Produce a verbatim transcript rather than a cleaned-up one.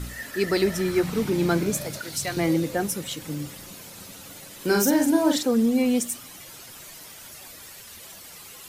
ибо люди ее круга не могли стать профессиональными танцовщиками. Но Зоя знала, что у нее есть